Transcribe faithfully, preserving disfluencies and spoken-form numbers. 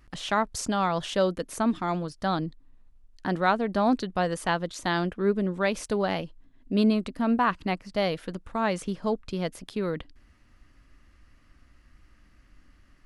A sharp snarl showed that some harm was done, and rather daunted by the savage sound, Reuben raced away, meaning to come back next day for the prize he hoped he had secured.